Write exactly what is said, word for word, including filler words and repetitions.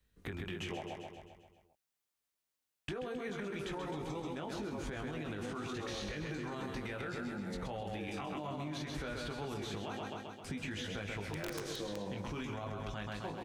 Digital. Dylan is going to be touring with Willie Nelson and family in their first extended run together. It's called the Outlaw Music Festival in Select. Features special guests, including Robert Plant.